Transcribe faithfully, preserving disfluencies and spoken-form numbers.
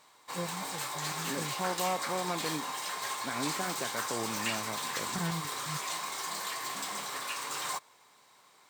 ชอบว่าเพราะมันเป็นหนังที่สร้างจากการ์ตูนอย่างเงี้ยครับ